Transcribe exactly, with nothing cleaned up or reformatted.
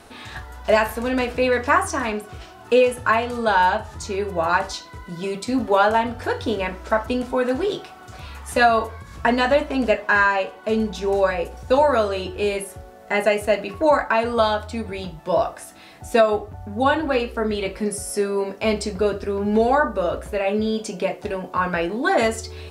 That's one of my favorite pastimes, is I love to watch YouTube while I'm cooking and prepping for the week. So another thing that I enjoy thoroughly is, as I said before, I love to read books. So one way for me to consume and to go through more books that I need to get through on my list